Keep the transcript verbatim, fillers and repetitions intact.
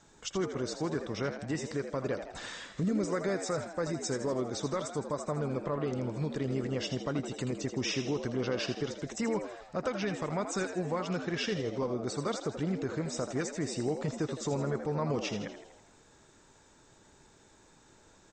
что и происходит уже десять лет подряд. В нем излагается позиция главы государства по основным направлениям внутренней и внешней политики на текущий год и ближайшую перспективу, а также информация о важных решениях главы государства, принятых им в соответствии с его конституционными полномочиями.